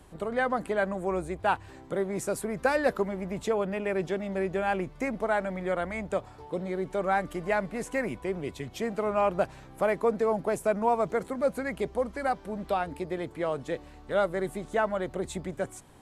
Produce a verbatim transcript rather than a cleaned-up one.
Controlliamo anche la nuvolosità prevista sull'Italia, come vi dicevo nelle regioni meridionali temporaneo miglioramento con il ritorno anche di ampie schiarite, invece il centro-nord farà i conti con questa nuova perturbazione che porterà appunto anche delle piogge. E allora verifichiamo le precipitazioni.